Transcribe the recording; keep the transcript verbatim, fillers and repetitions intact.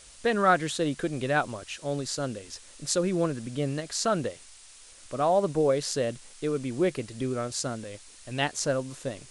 Ben Rogers said he couldn't get out much, only Sundays, and so he wanted to begin next Sunday. But all the boys said it would be wicked to do it on Sunday, and that settled the thing.